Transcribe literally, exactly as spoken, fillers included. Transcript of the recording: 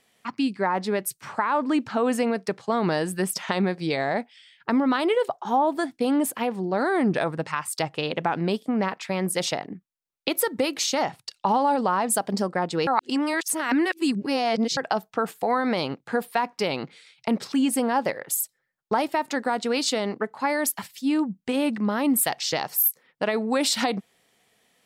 Happy graduates proudly posing with diplomas this time of year, I'm reminded of all the things I've learned over the past decade about making that transition. It's a big shift. All our lives up until graduation of performing, perfecting, and pleasing others. Life after graduation requires a few big mindset shifts that I wish I'd